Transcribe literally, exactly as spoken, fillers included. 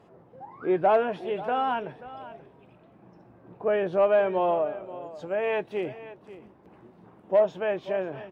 I današnji dan koji zovemo Sveti, posvećen